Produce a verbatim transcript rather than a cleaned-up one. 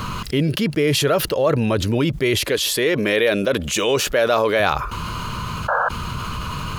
ان کی پیش رفت اور مجموعی پیشکش سے میرے اندر جوش پیدا ہو گیا۔